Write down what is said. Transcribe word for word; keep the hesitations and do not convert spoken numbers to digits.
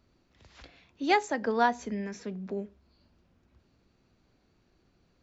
я согласен на судьбу